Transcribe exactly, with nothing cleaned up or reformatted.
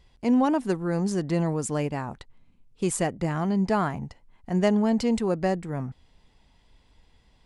In one of the rooms the dinner was laid out. He sat down and dined, and then went into a bedroom.